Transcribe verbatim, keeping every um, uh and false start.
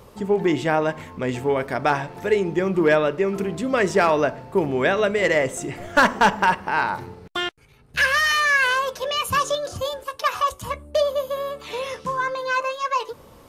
que vou beijá-la, mas vou acabar prendendo ela dentro de uma jaula, como ela merece. Ai, que mensagem linda que eu recebi! O Homem-Aranha vai vir.